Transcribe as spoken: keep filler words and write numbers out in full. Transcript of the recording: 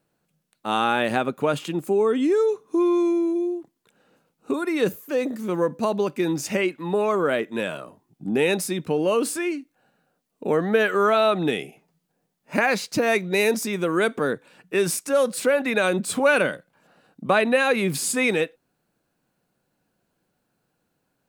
I have a question for you. Who? Who do you think the Republicans hate more right now? Nancy Pelosi or Mitt Romney? Hashtag Nancy the Ripper is still trending on Twitter. By now you've seen it.